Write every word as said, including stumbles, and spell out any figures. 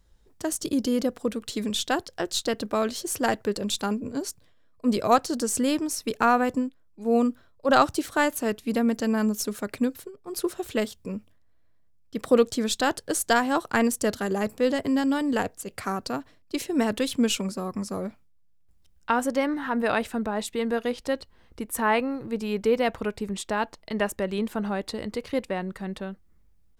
dass die Idee der produktiven Stadt als städtebauliches Leitbild entstanden ist, um die Orte des Lebens wie Arbeiten, Wohnen oder auch die Freizeit wieder miteinander zu verknüpfen und zu verflechten. Die produktive Stadt ist daher auch eines der drei Leitbilder in der neuen Leipzig-Charta, die für mehr Durchmischung sorgen soll. Außerdem haben wir euch von Beispielen berichtet, die zeigen, wie die Idee der produktiven Stadt in das Berlin von heute integriert werden könnte.